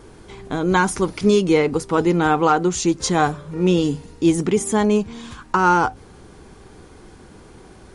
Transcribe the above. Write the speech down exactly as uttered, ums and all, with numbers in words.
Naslov knjige gospodina Vladušića Mi izbrisani, a